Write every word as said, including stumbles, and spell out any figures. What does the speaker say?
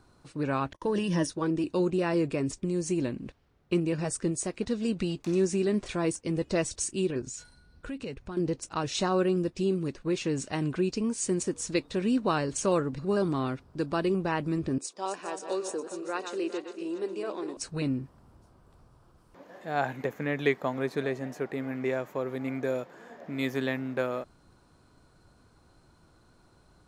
Virat Kohli has won the O D I against New Zealand. India has consecutively beat New Zealand thrice in the Tests eras. Cricket pundits are showering the team with wishes and greetings since its victory, while Saurabh Verma, the budding badminton star, has also congratulated Team India on its win. Yeah, definitely congratulations to Team India for winning the New Zealand uh,